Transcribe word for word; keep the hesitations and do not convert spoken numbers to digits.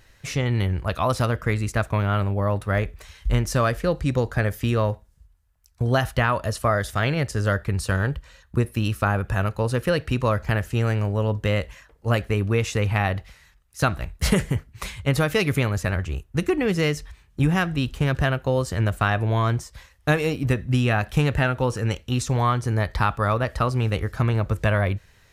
and like all this other crazy stuff going on in the world, right? And so I feel people kind of feel left out as far as finances are concerned with the Five of Pentacles. I feel like people are kind of feeling a little bit like they wish they had something. And so I feel like you're feeling this energy. The good news is you have the King of Pentacles and the Five of Wands. I mean, the, the uh, King of Pentacles and the Ace of Wands in that top row. That tells me that you're coming up with better ideas.